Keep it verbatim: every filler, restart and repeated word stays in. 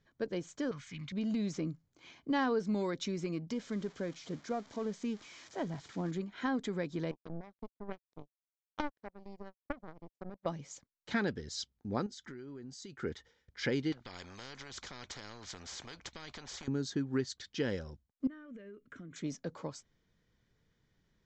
But they still seem to be losing. Now, as more are choosing a different approach to drug policy, they're left wondering how to regulate the market correctly. Our cover leader provided some advice. Cannabis once grew in secret, traded by murderous cartels and smoked by consumers who risked jail. Now, though, countries across